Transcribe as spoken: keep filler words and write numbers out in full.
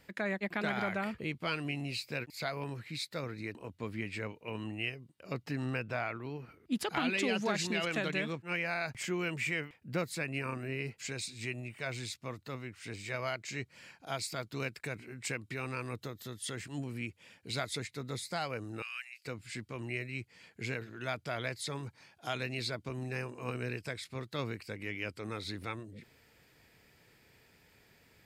Jaka, jaka tak, nagroda? I pan minister całą historię opowiedział o mnie, o tym medalu. I co pan Ale czuł ja właśnie też miałem wtedy? Do niego, no ja czułem się doceniony przez dziennikarzy sportowych, przez działaczy, a statuetka czempiona, no to, to coś mówi, za coś to dostałem. No oni to przypomnieli, że lata lecą, ale nie zapominają o emerytach sportowych, tak jak ja to nazywam.